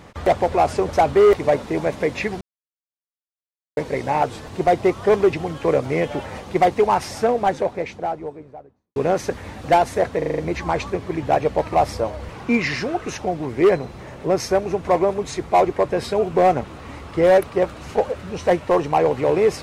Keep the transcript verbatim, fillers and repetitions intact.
A população saber que vai ter um efetivo bem treinados, que vai ter câmera de monitoramento, que vai ter uma ação mais orquestrada e organizada de segurança, dá certamente mais tranquilidade à população. E juntos com o governo, lançamos um programa municipal de proteção urbana, que é, que é nos territórios de maior violência,